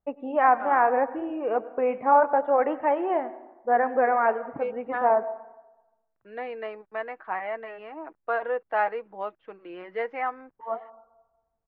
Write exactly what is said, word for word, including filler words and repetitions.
कि आपने हाँ। आगरा की अ, पेठा और कचौड़ी खाई है, गरम गरम आलू की सब्जी के मीठा, साथ। नहीं नहीं मैंने खाया नहीं है, पर तारीफ बहुत सुनी है। जैसे हम बहुत।